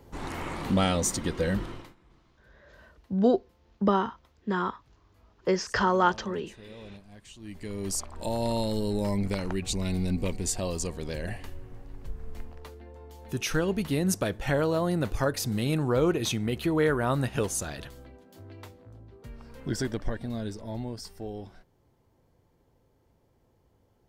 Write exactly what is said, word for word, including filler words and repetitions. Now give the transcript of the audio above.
miles to get there. Bubana Escalatory. And it actually goes all along that ridgeline, and then Bumpus Hell is over there. The trail begins by paralleling the park's main road as you make your way around the hillside. Looks like the parking lot is almost full.